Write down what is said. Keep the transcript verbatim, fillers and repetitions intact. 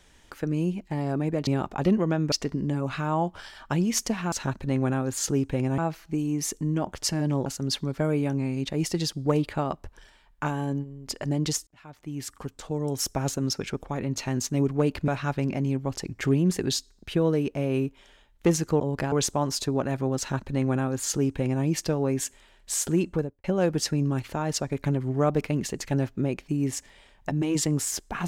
for me. Uh, maybe I didn't up. I didn't remember, just didn't know how. I used to have happening when I was sleeping, and I have these nocturnal orgasms from a very young age. I used to just wake up and and then just have these clitoral spasms, which were quite intense, and they would wake me up having any erotic dreams. It was purely a physical orgasm response to whatever was happening when I was sleeping. And I used to always sleep with a pillow between my thighs so I could kind of rub against it to kind of make these amazing spasms